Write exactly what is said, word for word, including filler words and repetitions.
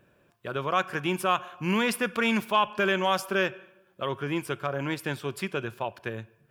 E adevărat, credința nu este prin faptele noastre, dar o credință care nu este însoțită de fapte